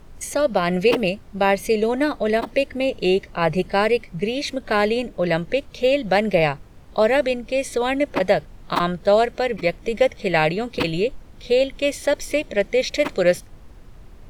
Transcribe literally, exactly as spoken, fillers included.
सौ बानवे में बार्सिलोना ओलंपिक में एक आधिकारिक ग्रीष्मकालीन ओलंपिक खेल बन गया और अब इनके स्वर्ण पदक आमतौर पर व्यक्तिगत खिलाड़ियों के लिए खेल के सबसे प्रतिष्ठित पुरस्कार